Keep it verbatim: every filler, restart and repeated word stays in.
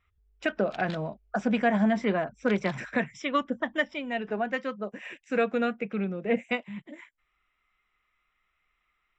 ちょっと、あの、遊びから話がそれちゃったから、仕事の話になるとまたちょっと辛くなってくるので